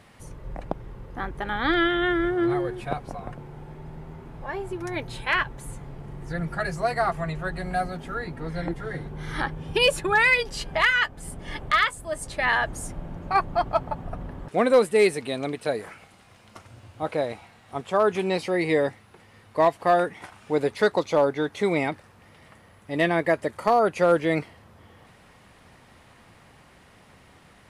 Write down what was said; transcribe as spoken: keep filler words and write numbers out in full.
Dun, dun, dun. Now with chaps on. Why is he wearing chaps? He's gonna cut his leg off when he freaking has a tree, goes in a tree. He's wearing chaps! Assless chaps. One of those days again, let me tell you. Okay, I'm charging this right here. Golf cart with a trickle charger, two amp. And then I got the car charging